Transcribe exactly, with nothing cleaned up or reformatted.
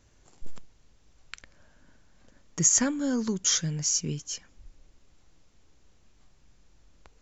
ты самая лучшая на свете